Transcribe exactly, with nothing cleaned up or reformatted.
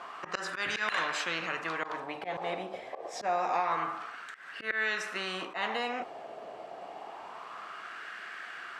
this video. I'll show you how to do it over the weekend maybe. So um, here is the ending.